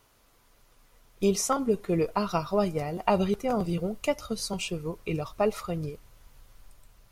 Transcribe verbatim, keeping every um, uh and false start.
Il semble que le haras royal abritait environ quatre cents chevaux et leurs palefreniers.